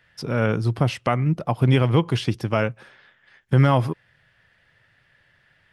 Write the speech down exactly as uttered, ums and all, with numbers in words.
äh, super spannend, auch in ihrer Wirkgeschichte, weil wenn man auf